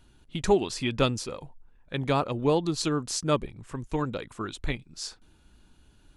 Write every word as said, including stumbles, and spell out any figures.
He told us he had done so, and got a well-deserved snubbing from Thorndyke for his pains.